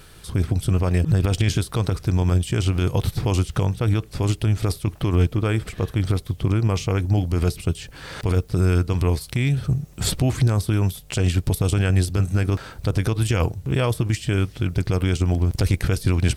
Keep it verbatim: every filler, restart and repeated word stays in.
swoje funkcjonowanie. Najważniejszy jest kontakt w tym momencie, żeby odtworzyć kontakt i odtworzyć tą infrastrukturę. I tutaj w przypadku infrastruktury marszałek mógłby wesprzeć powiat dąbrowski, współfinansując część wyposażenia niezbędnego dla tego oddziału. Ja osobiście deklaruję, że mógłbym w takiej kwestii również